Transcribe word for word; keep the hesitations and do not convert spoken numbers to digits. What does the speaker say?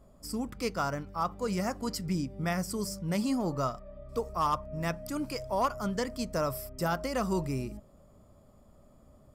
Suit के कारण आपको यह कुछ भी महसूस नहीं होगा, तो आप नेपच्यून के और अंदर की तरफ जाते रहोगे।